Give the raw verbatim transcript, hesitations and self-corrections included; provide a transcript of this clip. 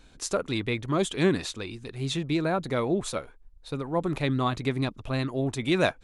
Studley begged most earnestly that he should be allowed to go also, so that Robin came nigh to giving up the plan altogether.